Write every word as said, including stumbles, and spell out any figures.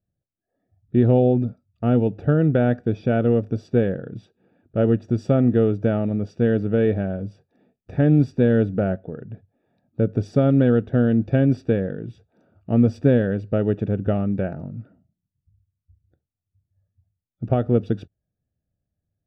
Behold, I will turn back the shadow of the stairs, by which the sun goes down on the stairs of Ahaz, ten stairs backward, that the sun may return ten stairs on the stairs by which it had gone down. Apocalypse